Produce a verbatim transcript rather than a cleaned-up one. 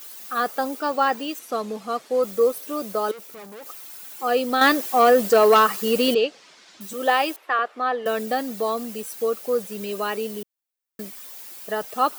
आतंकवादी समूहको दोस्रो दल प्रमुख अयमान अल जवाहिरीले जुलाई सातमा लन्डन बम विस्फोटको जिम्मेवारी लिए र थप